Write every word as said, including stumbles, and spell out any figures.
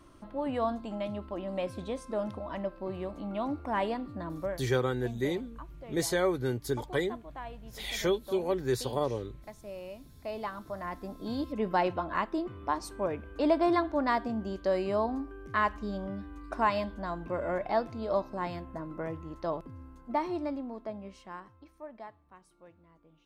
po yun, tingnan nyo po yung messages doon kung ano po yung inyong client number. تجارة الليم مسعود تلقين تحشط وغلد صغارا. Kasi kailangan po natin i-revive ang ating password. Ilagay lang po natin dito yung ating client number or L T O client number dito. Dahil nalimutan nyo siya, i-forgot password natin siya.